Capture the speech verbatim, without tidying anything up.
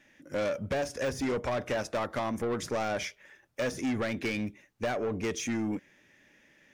uh, best.seopodcast.com forward slash SE ranking. That will get you